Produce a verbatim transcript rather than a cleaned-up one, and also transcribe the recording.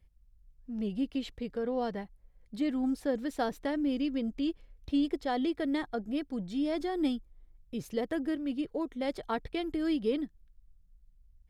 मिगी किश फिकर होआ दा ऐ जे रूम सर्विस आस्तै मेरी विनती ठीक चाल्ली कन्नै अग्गें पुज्जी ऐ जां नेईं। इसले तगर मिगी होटलै च अट्ठ घैंटे होई गे न।